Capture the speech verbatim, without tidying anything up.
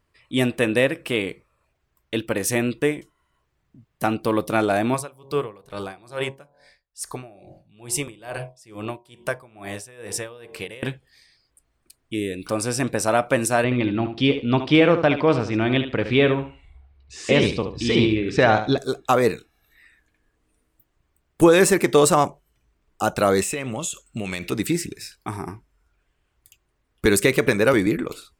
y entender que el presente, tanto lo traslademos al futuro, lo traslademos ahorita, es como muy similar. Si uno quita como ese deseo de querer y entonces empezar a pensar en el no, qui- no quiero tal cosa, sino en el prefiero sí, esto. Sí, y... o sea, la, la, a ver, puede ser que todos a, atravesemos momentos difíciles. Ajá. Pero es que hay que aprender a vivirlos.